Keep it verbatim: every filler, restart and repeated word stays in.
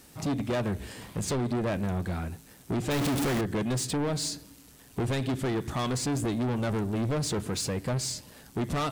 to you together. And so we do that now, God. We thank you for your goodness to us. We thank you for your promises that you will never leave us or forsake us. We pro-